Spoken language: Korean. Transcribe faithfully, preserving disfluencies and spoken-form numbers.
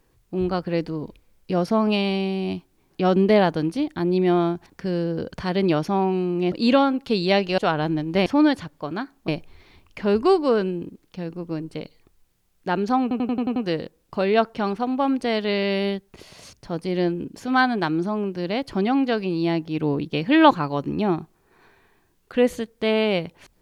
뭔가 그래도 여성의 연대라든지 아니면 그 다른 여성의 이렇게 이야기가 줄 알았는데 손을 잡거나 네. 결국은 결국은 이제 남성들 권력형 성범죄를 저지른 수많은 남성들의 전형적인 이야기로 이게 흘러가거든요. 그랬을 때